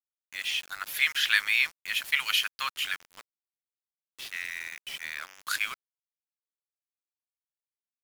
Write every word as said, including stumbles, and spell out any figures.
יש ענפים שלמים, יש אפילו רשתות שלמות שהמומחיות